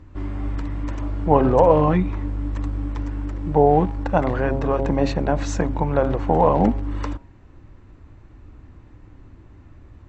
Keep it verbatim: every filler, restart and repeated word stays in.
واقول له اي بوت. انا لغاية دلوقتي ماشي نفس الجملة اللي فوق اهو،